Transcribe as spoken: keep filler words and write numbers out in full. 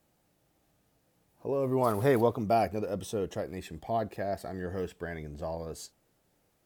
Hello, everyone. Hey, welcome back. Another episode of Triton Nation Podcast. I'm your host, Brandon Gonzalez.